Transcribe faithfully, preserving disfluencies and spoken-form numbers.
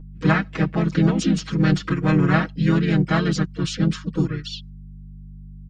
Pla que aporti nous instruments per valorar i orientar les actuacions futures.